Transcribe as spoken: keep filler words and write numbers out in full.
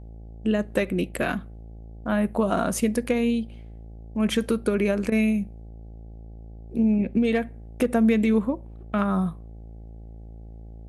la técnica adecuada. Siento que hay mucho tutorial de mm, mira que también dibujo. Ah,